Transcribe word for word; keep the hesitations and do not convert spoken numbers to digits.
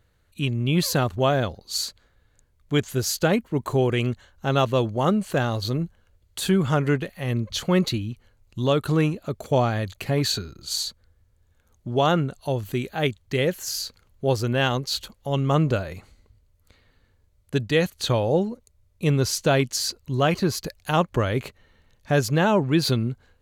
in New South Wales, with the state recording another one thousand two hundred twenty locally acquired cases. One of the eight deaths was announced on Monday. The death toll in the state's latest outbreak has now risen